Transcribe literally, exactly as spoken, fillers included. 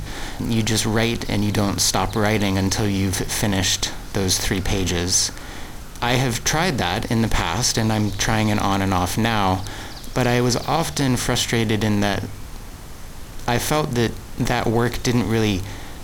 You just write and you don't stop writing until you've finished those three pages. I have tried that in the past, and I'm trying it on and off now, but I was often frustrated in that I felt that that work didn't really